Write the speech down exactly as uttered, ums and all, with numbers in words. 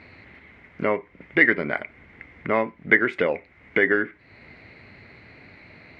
No, bigger than that. No, bigger still. Bigger.